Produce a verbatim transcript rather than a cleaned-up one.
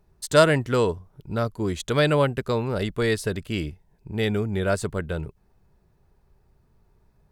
రెస్టారెంట్లో నాకు ఇష్టమైన వంటకం అయిపోయేసరికి నేను నిరాశపడ్డాను.